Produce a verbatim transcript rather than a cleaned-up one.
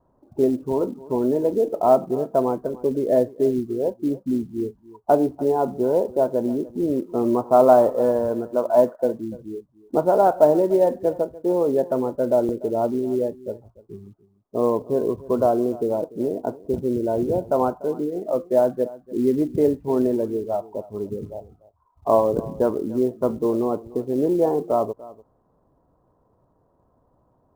तेल छोड़ छोड़ने लगे तो आप जो है टमाटर को भी ऐसे ही जो है पीस लीजिए। अब इसमें आप जो है क्या करिए कि मसाला ए, मतलब ऐड कर दीजिए। मसाला आप पहले भी ऐड कर सकते हो या टमाटर डालने के बाद में भी ऐड कर सकते हो। तो फिर उसको डालने के बाद में अच्छे से मिलाइए। टमाटर में और प्याज जब ये भी तेल छोड़ने लगेगा आपका थोड़ी देर बाद, और जब ये सब दोनों अच्छे से मिल जाएं तो आप